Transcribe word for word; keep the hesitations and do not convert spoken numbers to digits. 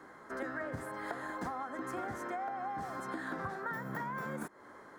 to rest all the tear stains on my face.